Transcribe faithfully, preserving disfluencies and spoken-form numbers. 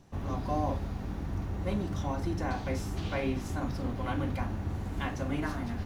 เราก็ไม่มีคอร์สที่จะไปไปสนับสนุนตรงนั้นเหมือนกันอาจจะไม่ได้นะ